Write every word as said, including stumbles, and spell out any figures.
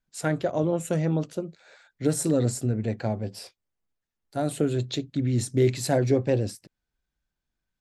Sanki Alonso Hamilton Russell arasında bir rekabetten söz edecek gibiyiz. Belki Sergio Perez.